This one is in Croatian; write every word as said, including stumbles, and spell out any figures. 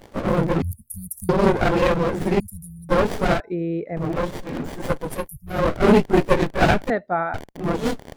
Ali evo, Zrika došla i evo, možete se za početak malo anekdote, pa može?